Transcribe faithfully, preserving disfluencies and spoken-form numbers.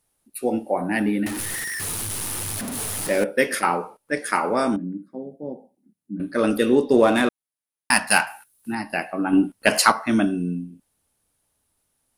ช่วงก่อนหน้านี้นะแต่ได้ข่าวได้ข่าวว่าเหมือนเขาก็เหมือนกำลังจะรู้ตัวนะน่าจะน่าจะกำลังกระชับให้มัน